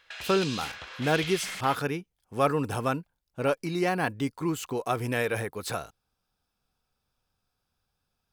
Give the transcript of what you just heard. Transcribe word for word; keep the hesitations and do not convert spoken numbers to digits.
फिल्ममा नरगिस फाखरी, वरुण धवन र इलियाना डिक्रुजको अभिनय रहेको छ।